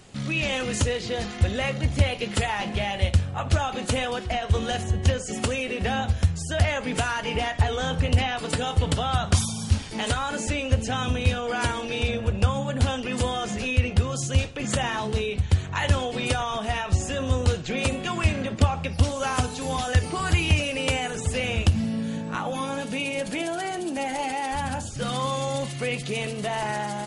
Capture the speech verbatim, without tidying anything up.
We ain't recession, but let me take a crack at it. I'll probably tell whatever left until to split it up. So everybody that I love can have a couple bucks. And on a single tummy around me, with no one hungry was eating good, sleeping soundly. I know we all have similar dream. Go in your pocket, pull out your wallet, put it in the air and sing. I wanna be a billionaire, so freaking bad.